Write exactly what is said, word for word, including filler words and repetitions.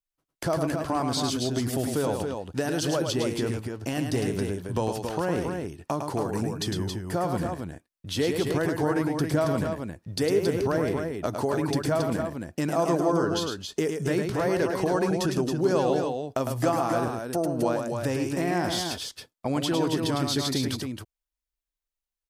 Covenant promises will be fulfilled. That is what Jacob and David both prayed according to covenant. Jacob prayed according to covenant. David prayed according to covenant. In other words, it, they prayed according to the will of God for what they asked. I want you to look at John sixteen.